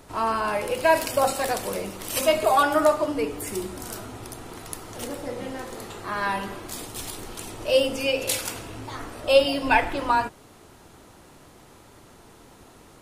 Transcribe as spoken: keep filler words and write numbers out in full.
আর এটা দশ টাকা করে, এটা একটু অন্যরকম দেখছি। আর এই যে এই আর কি মাগ